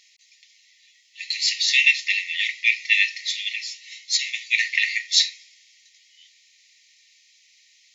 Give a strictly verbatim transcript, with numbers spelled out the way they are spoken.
Las concepciones de la mayor parte de estas obras son mejores que la ejecución.